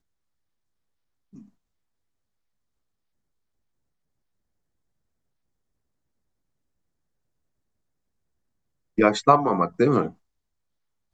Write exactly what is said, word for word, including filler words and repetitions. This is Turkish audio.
Yaşlanmamak değil mi?